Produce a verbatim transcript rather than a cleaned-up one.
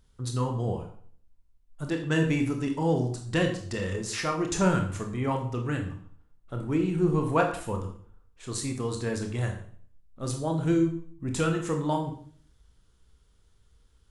and no more. And it may be that the old dead days shall return from beyond the rim, and we who have wept for them shall see those days again, as one who, returning from long